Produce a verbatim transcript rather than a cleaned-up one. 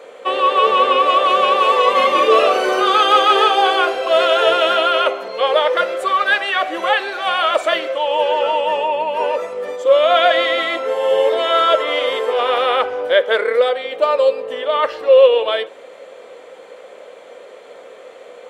Per la vita non ti lascio mai.